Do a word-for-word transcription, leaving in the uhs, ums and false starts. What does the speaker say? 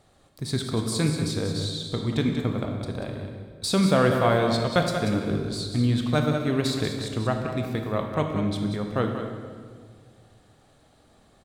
This is called synthesis, but we didn't cover that today. Some verifiers are better than others and use clever heuristics to rapidly figure out problems with your program.